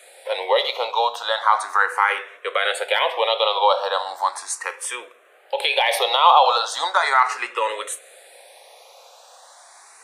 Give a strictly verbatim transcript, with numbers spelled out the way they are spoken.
and where you can go to learn how to verify your Binance account. We're not going to go ahead and move on to step two. Okay guys, so now I will assume that you're actually done with